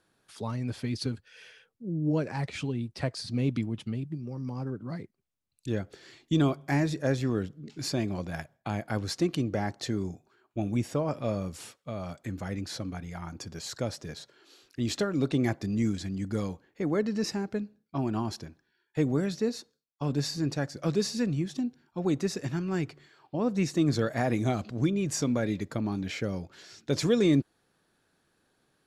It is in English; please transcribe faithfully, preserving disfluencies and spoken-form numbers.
fly in the face of what actually Texas may be, which may be more moderate right. Yeah. You know, as as you were saying all that, I, I was thinking back to when we thought of uh, inviting somebody on to discuss this, and you start looking at the news and you go, hey, where did this happen? Oh, in Austin. Hey, where's this? Oh, this is in Texas. Oh, this is in Houston? Oh, wait, this, and I'm like, all of these things are adding up. We need somebody to come on the show that's really in